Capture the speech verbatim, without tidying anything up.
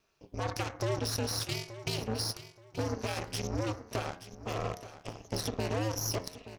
marcar todos os seus filhos, um lugar de muita esperança,